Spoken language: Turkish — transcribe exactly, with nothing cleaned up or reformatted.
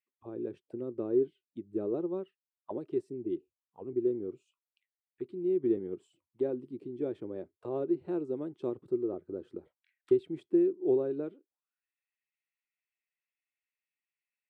paylaştığına dair iddialar var ama kesin değil. Onu bilemiyoruz. Peki niye bilemiyoruz? Geldik ikinci aşamaya. Tarih her zaman çarpıtılır arkadaşlar. Geçmişte olaylar